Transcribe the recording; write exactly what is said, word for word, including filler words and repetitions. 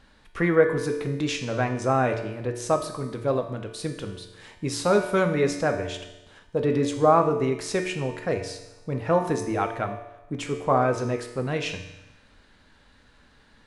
Prerequisite condition of anxiety and its subsequent development of symptoms is so firmly established that it is rather the exceptional case, when health is the outcome, which requires an explanation.